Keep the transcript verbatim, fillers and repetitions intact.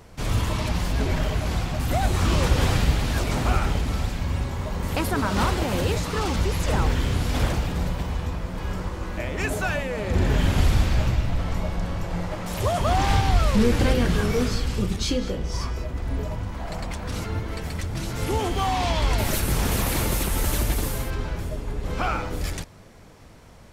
Essa manobra é extraoficial. É isso aí! Uhul! Metralhadoras obtidas. Turbo! Ha!